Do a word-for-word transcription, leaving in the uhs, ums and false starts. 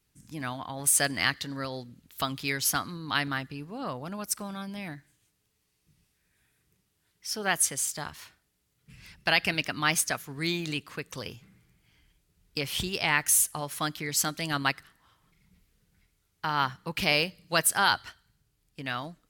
you know, all of a sudden acting real funky or something, I might be, whoa, wonder what's going on there. So that's his stuff. But I can make up my stuff really quickly. If he acts all funky or something, I'm like, ah, uh, okay, what's up? You know,